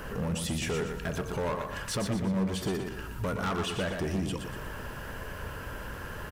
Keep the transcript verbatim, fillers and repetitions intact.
orange t-shirt at the park. Some people noticed it, but I respect it. He's